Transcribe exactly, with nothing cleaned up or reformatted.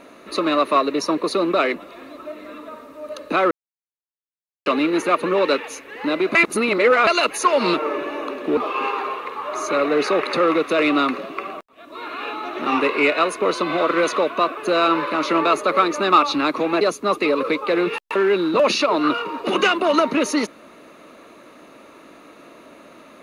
som i alla fall det blir Sonko Sundberg. Persson in i straffområdet. När blir platsen in. Mirallet som Sellers och Turgut där inne. Men det är Elfsborg som har skapat eh, kanske de bästa chanserna i matchen. Här kommer gästernas del. Skickar ut för Larsson. Och den bollen precis.